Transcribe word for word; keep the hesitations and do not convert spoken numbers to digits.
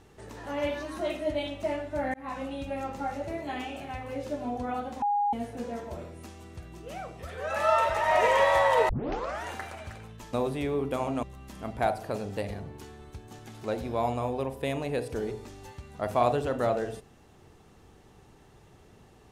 I'd just like to thank them for having me be a part of their night, and I wish them a world of happiness with their boys. Those of you who don't know, I'm Pat's cousin Dan. To let you all know a little family history, our fathers are brothers.